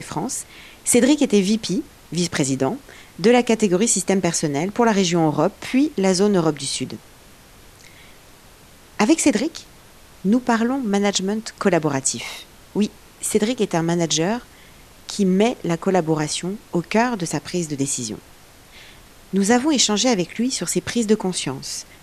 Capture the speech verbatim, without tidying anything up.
France. Cédric était V P, vice-président, de la catégorie système personnel pour la région Europe, puis la zone Europe du Sud. Avec Cédric, nous parlons management collaboratif. Oui, Cédric est un manager qui met la collaboration au cœur de sa prise de décision. Nous avons échangé avec lui sur ses prises de conscience,